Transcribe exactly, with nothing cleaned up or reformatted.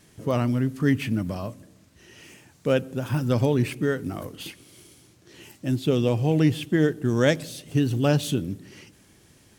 what I'm going to be preaching about, but the, the Holy Spirit knows. And so the Holy Spirit directs his lesson